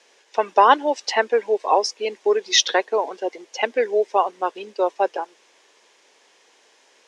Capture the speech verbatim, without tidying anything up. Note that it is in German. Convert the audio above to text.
Vom Bahnhof Tempelhof ausgehend wurde die Strecke unter dem Tempelhofer und Mariendorfer Damm